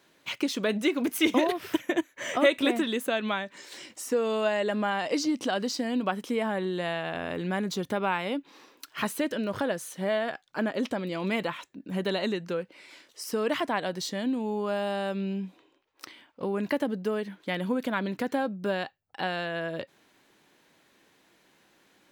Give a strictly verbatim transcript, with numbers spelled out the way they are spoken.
حكي شو بديك وبتصير هيك لتر اللي صار معي. سو so, لما اجيت الاوديشن وبعثت لي اياها المانجر تبعي حسيت انه خلص هي انا قلتها من يومين رح هذا لإلي الدور. سو so, رحت على الاوديشن و وانكتب الدور. يعني هو كان عم ينكتب آه